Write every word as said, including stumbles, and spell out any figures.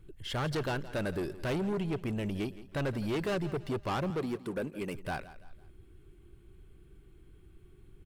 ஷாஜகான் தனது தைமூரிய பின்னணியை தனது ஏகாதிபத்திய பாரம்பரியத்துடன் இணைத்தார்.